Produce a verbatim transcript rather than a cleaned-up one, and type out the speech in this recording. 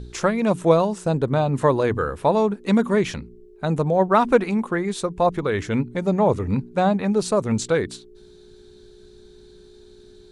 Train of wealth and demand for labor followed immigration and the more rapid increase of population in the northern than in the southern states.